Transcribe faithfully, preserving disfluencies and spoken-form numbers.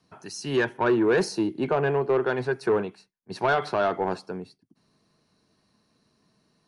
C F I U S-i iganenud organisatsiooniks, mis vajaks ajakohastamist.